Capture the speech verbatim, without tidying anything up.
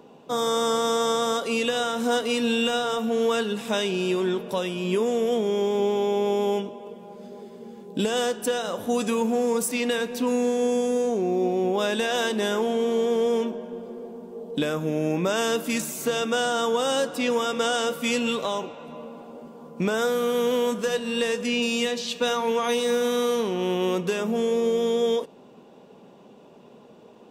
لا إله إلا هو الحي القيوم لا تأخذه سنة ولا نوم له ما في السماوات وما في الأرض من ذا الذي يشفع عنده